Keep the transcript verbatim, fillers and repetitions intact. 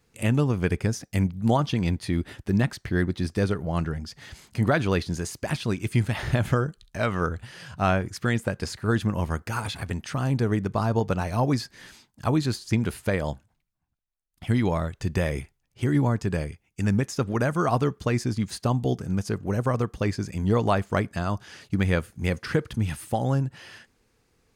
end of Leviticus and launching into the next period, which is desert wanderings. Congratulations, especially if you've ever, ever uh, experienced that discouragement over, gosh, I've been trying to read the Bible, but I always, I always just seem to fail. Here you are today. Here you are today. In the midst of whatever other places you've stumbled, in the midst of whatever other places in your life right now, you may have may have tripped, may have fallen.